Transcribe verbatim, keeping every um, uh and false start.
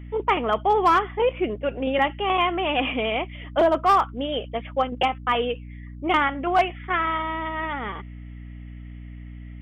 มึงแต่งแล้วปะวะเฮ้ยถึงจุดนี้แล้วแกแหมเออแล้วก็นี่จะชวนแกไปงานด้วยค่ะ